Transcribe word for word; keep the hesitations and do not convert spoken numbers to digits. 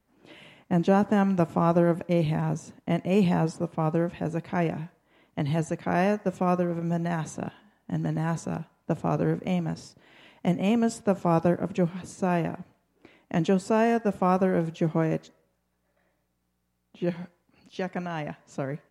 And Jotham the father of Ahaz, and Ahaz the father of Hezekiah, and Hezekiah the father of Manasseh, and Manasseh the father of Amos, and Amos the father of Josiah, and Josiah the father of Jehoiach, Je- Jeconiah, sorry,